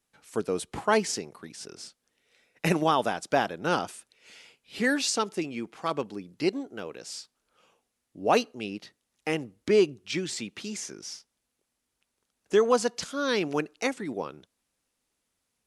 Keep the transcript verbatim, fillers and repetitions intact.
for those price increases. And while that's bad enough, here's something you probably didn't notice: white meat and big juicy pieces. There was a time when everyone,